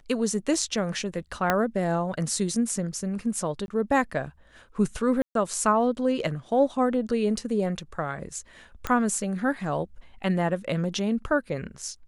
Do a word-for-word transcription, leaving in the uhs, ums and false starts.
It was at this juncture that Clara Bell and Susan Simpson consulted Rebecca, who threw herself solidly and wholeheartedly into the enterprise, promising her help and that of Emma Jane Perkins.